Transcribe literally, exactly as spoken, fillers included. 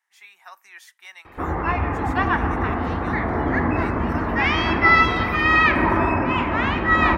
healthier skin and coat.